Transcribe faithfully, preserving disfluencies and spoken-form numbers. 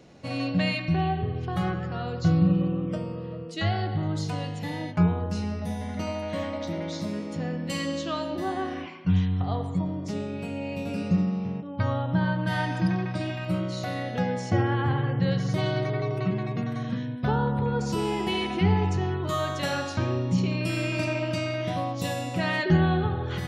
没办法靠近，绝不是太过近，只是贪恋窗外好风景。我慢慢的听是留下的声音，仿佛是你贴着我讲倾听，睁开了